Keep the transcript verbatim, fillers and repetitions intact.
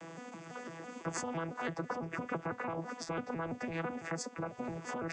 Bevor man alte Computer verkauft, sollte man deren Festplatten voll